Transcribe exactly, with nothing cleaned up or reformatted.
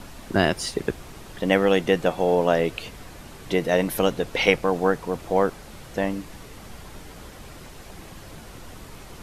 Nah, that's stupid. They never really did the whole, like, did I didn't fill out the paperwork report thing.